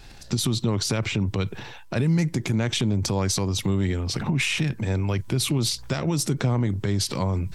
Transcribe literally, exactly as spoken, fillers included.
this was no exception, but I didn't make the connection until I saw this movie and I was like, oh shit, man, like this was, that was the comic based on